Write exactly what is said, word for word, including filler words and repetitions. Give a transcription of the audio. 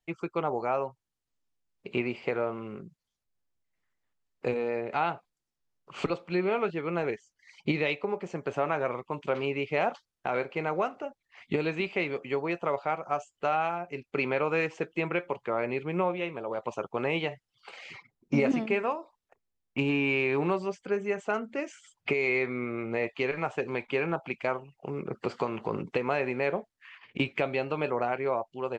y fui con abogado y dijeron, eh, ah, f- los primeros los llevé una vez y de ahí como que se empezaron a agarrar contra mí y dije, ah, a ver quién aguanta. Yo les dije, yo yo voy a trabajar hasta el primero de septiembre porque va a venir mi novia y me la voy a pasar con ella. Y así Ujú. quedó. Y unos dos, tres días antes que mm, me quieren hacer, me quieren aplicar un- pues con, con tema de dinero y cambiándome el horario a puro